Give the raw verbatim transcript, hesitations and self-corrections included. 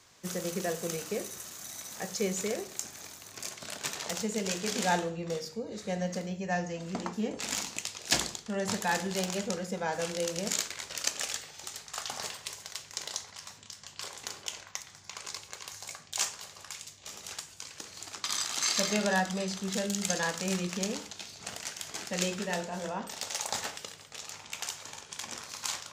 चने की दाल को लेके अच्छे से अच्छे से लेके भिगा लूँगी मैं इसको। इसके अंदर चने की दाल जाएंगी, देखिए थोड़े से काजू जाएंगे, थोड़े से बादाम जाएंगे, शब बारात में स्पेशल बनाते हैं देखिए चने की दाल का हलवा।